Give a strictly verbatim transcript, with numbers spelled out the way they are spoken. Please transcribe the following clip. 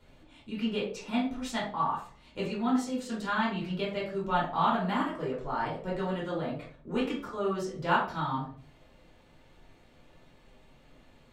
You can get ten percent off. If you want to save some time, you can get that coupon automatically applied by going to the link wicked clothes dot com